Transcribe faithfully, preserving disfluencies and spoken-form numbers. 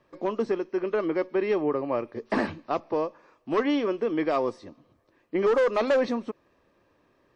கொண்டு செலுத்துகின்ற மிகப்பெரிய ஊடகமா இருக்கு. அப்போ மொழி வந்து மிக அவசியம். இங்க கூட ஒரு நல்ல விஷயம்